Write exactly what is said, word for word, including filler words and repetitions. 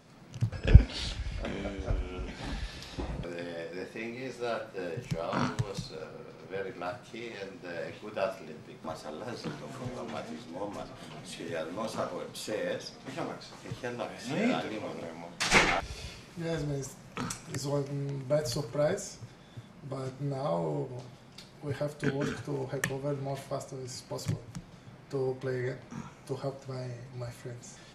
the, the thing is that uh, Joao was uh, very lucky and uh, a good athlete. Μας αλλάζει τον προγραμματισμό μας. Ο σχεδιασμός από εψέες έχει αλλάξει. Έχει αλλάξει. Yes, it was a bad surprise, but now we have to work to recover more fast as possible to play again, to help my my friends.